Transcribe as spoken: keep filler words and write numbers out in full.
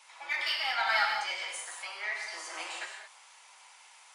And you're keeping an eye on the digits, the fingers, just to make sure.